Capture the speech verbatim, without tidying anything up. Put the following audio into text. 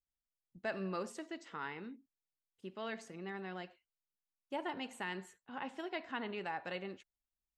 But most of the time, people are sitting there and they're like, yeah, that makes sense. Oh, I feel like I kind of knew that, but I didn't